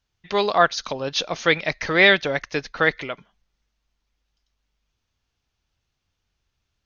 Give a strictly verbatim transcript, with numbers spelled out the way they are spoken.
liberal arts college offering a career-directed curriculum.